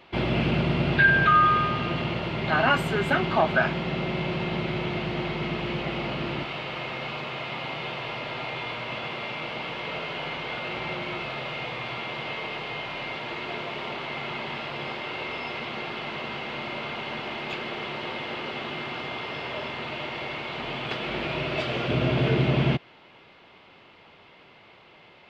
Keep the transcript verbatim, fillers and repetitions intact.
Tarasy zamkowe.